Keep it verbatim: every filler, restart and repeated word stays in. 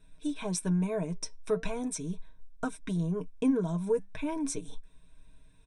He has the merit, for Pansy, of being in love with Pansy.